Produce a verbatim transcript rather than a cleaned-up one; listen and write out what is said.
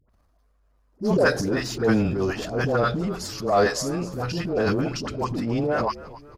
Zusätzlich können durch alternatives Splicen verschiedene erwünschte Proteine